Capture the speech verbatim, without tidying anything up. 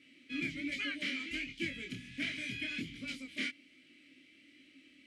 Living at the world I've been given. Heaven got classified.